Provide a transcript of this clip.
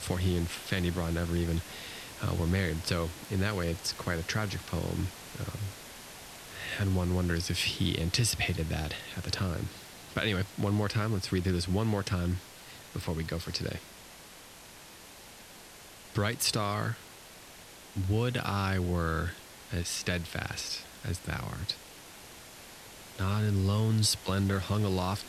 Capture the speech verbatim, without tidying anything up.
before he and Fanny Braun ever even uh, were married. So in that way, it's quite a tragic poem. Um, and one wonders if he anticipated that at the time. But anyway, one more time. Let's read through this one more time before we go for today. Bright star, would I were as steadfast as thou art. Not in lone splendor hung aloft